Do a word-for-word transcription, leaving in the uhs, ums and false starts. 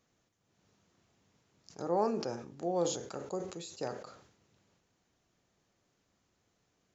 рондо боже какой пустяк